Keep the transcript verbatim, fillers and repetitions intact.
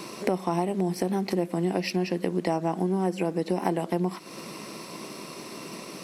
با خواهر محسن هم تلفنی آشنا شده بودم و اونو از رابطه و علاقه مخ...